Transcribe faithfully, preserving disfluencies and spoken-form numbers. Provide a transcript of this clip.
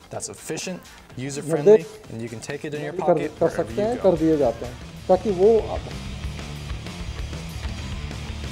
That's efficient, user-friendly, and you can take it in your pocket wherever you go. कर दिए जाते हैं ताकि वो